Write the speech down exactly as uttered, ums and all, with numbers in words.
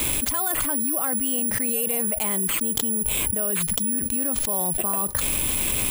Tell us how you are being creative and sneaking those be- beautiful fall